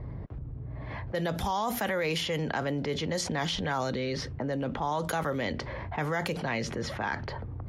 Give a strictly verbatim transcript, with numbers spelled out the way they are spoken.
The Nepal Federation of Indigenous Nationalities and the Nepal government have recognized this fact.